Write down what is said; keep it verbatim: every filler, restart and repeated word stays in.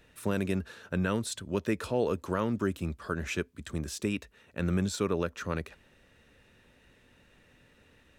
Flanagan announced what they call a groundbreaking partnership between the state and the Minnesota Electronic